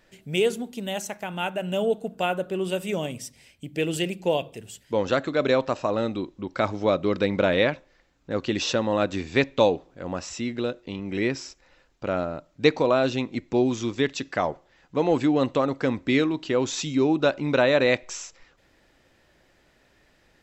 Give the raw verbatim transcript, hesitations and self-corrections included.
mesmo que nessa camada não ocupada pelos aviões e pelos helicópteros. Bom, já que o Gabriel está falando do carro voador da Embraer, né, o que eles chamam lá de V TOL, é uma sigla em inglês para decolagem e pouso vertical. Vamos ouvir o Antônio Campelo, que é o C E O da Embraer X.